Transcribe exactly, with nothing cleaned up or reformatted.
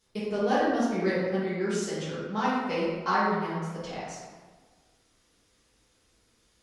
If the letter must be written under your censure, my faith, I renounce the task.